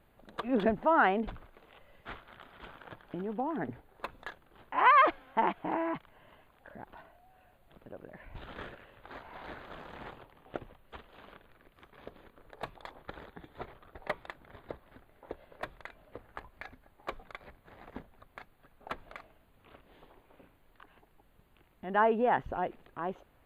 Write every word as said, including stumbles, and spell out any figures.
you can find in your barn. Ah, ha, ha. Crap. Put it over there. And I, yes, I, I